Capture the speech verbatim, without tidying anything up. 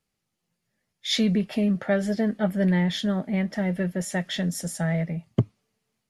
She became president of the National Anti-Vivisection Society.